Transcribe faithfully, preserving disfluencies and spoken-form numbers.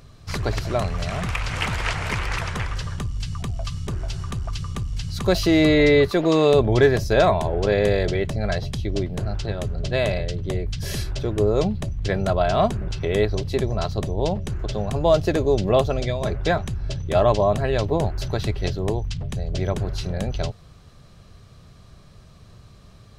少し違うんや。스쿼시 조금 오래됐어요. 오래 웨이팅을 안 시키고 있는 상태였는데 이게 조금 그랬나봐요. 계속 찌르고 나서도 보통 한 번 찌르고 물러서는 경우가 있고요. 여러 번 하려고 스쿼시 계속 네, 밀어붙이는 경우.